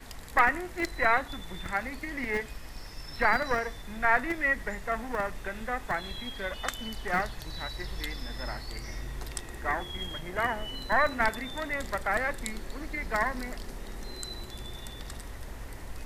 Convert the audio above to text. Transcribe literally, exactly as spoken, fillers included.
पानी की प्यास बुझाने के लिए जानवर नाली में बहता हुआ गंदा पानी पीकर अपनी प्यास बुझाते हुए नजर आते हैं। गांव की महिलाओं और नागरिकों ने बताया कि उनके गांव में